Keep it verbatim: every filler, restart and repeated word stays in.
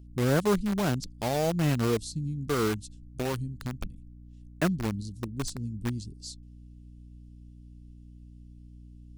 Wherever he went, all manner of singing birds bore him company, emblems of the whistling breezes.